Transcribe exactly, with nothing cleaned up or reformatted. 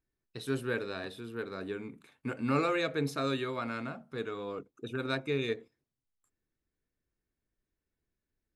Eso es verdad, eso es verdad. Yo n- no, no lo habría pensado yo, banana, pero es verdad que